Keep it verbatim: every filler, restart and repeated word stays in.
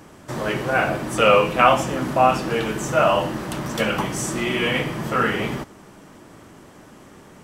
like that. So calcium phosphate itself is going to be C A three